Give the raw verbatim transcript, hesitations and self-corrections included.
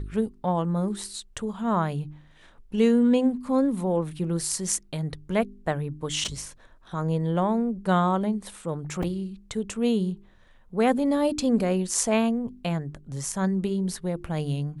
grew almost too high. Blooming convolvuluses and blackberry bushes hung in long garlands from tree to tree, where the nightingale sang and the sunbeams were playing.